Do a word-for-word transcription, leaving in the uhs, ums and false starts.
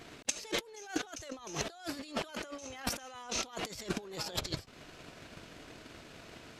Nu se pune la toate, mamă. Toți din toată lumea asta la toate se pune, să știți.